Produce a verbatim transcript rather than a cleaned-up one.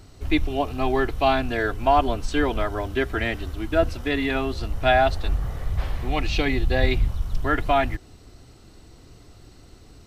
People want to know where to find their model and serial number on different engines. We've done some videos in the past, and we wanted to show you today where to find your